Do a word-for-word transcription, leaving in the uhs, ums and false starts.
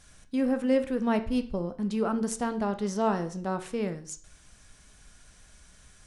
You have lived with my people, and you understand our desires and our fears.